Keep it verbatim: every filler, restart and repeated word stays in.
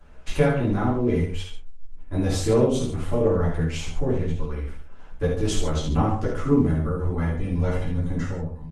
Kepner now believes, and the stills of the photo records support his belief, that this was not the crew member who had been left in the control room.